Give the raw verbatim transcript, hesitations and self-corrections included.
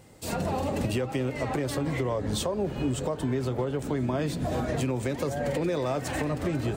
de apreensão de drogas. Só no, nos quatro meses agora já foi mais de noventa toneladas que foram apreendidas.